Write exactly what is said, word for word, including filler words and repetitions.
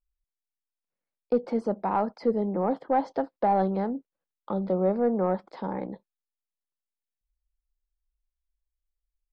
It is about to the northwest of Bellingham, on the River North Tyne.